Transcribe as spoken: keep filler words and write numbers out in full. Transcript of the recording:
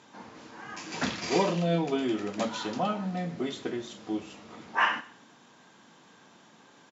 Горные лыжи, максимальный быстрый спуск.